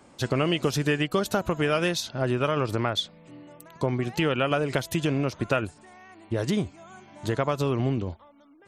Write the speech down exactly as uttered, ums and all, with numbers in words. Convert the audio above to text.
económicos y dedicó estas propiedades a ayudar a los demás. Convirtió el ala del castillo en un hospital, y allí llegaba todo el mundo,